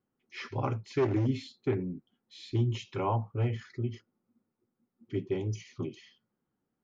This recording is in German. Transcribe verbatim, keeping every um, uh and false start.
Schwarze Listen sind strafrechtlich bedenklich.